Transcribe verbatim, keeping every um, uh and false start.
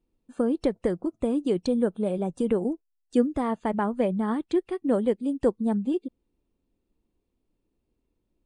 Với trật tự quốc tế dựa trên luật lệ là chưa đủ, chúng ta phải bảo vệ nó trước các nỗ lực liên tục nhằm viết